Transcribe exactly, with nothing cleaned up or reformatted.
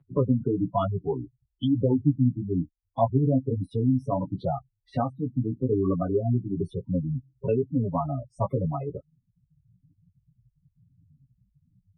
പദം തേടി പാഞ്ഞപ്പോൾ ഈ ദൗത്യത്തിന് പിന്നിൽ അഹോരാത്രം സ്വയം സമർപ്പിച്ച ശാസ്ത്രത്തിലുൾപ്പെടെയുള്ള മലയാളികളുടെ സ്വപ്നവും പ്രയത്നവുമാണ് സഫലമായത്.